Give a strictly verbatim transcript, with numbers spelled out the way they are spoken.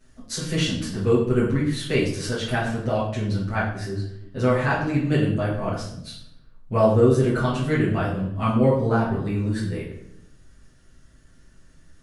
Not sufficient to devote but a brief space to such Catholic doctrines and practices as are happily admitted by Protestants, while those that are controverted by them are more elaborately elucidated.